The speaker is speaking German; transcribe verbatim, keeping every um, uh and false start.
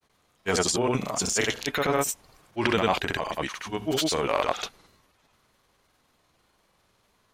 Der Sohn eines Elektrikers wurde nach dem Abitur Berufssoldat.